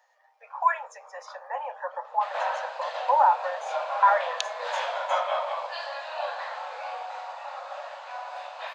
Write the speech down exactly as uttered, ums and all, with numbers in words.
Recordings exist of many of her performances of both full operas, arias, and sonatas.